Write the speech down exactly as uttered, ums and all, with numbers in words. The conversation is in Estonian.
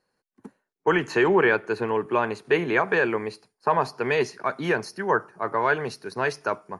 Politsei uurijate sõnul plaanis Bailey abiellumist, samas ta mees Ian Stewart aga valmistus naist tapma.